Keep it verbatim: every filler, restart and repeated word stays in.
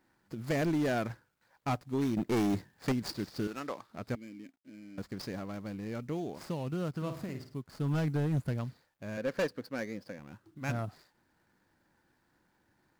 väljer att gå in i feedstrukturen då. Att jag väljer, eh, ska vi se här, vad jag väljer jag då? Sa du att det var Facebook som ägde Instagram? Eh, det är Facebook som äger Instagram, ja. Men, ja.